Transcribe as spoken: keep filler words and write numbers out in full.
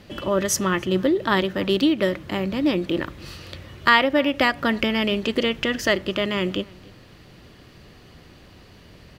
or a smart label, R F I D reader and an antenna. R F I D tag contain an integrated circuit and antenna.